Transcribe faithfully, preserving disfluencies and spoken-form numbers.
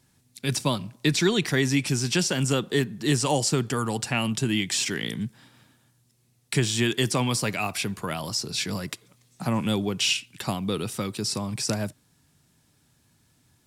It's fun. It's really crazy because it just ends up, it is also Dirtle Town to the extreme. Because it's almost like option paralysis. You're like, I don't know which combo to focus on because I have.